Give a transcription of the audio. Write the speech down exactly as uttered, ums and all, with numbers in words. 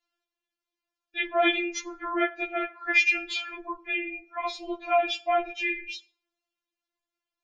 The writings were directed at Christians who were being proselytized by the Jews.